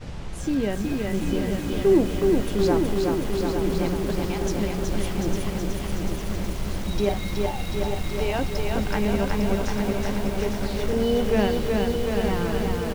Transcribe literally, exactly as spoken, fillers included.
Ziehen, du, du, zusammen, zusammen, zusammen, der, der, der, der, der, von einem, einem, einem, einem, gezogen,